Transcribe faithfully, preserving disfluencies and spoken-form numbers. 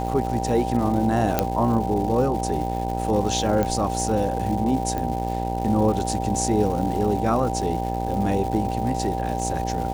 quickly taking on an air of honourable loyalty for the sheriff's officer who meets him in order to conceal an illegality that may have been committed, et cetera.